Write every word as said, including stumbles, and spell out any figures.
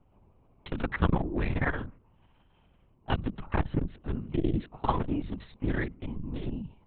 to become aware of the presence of these qualities of spirit in me.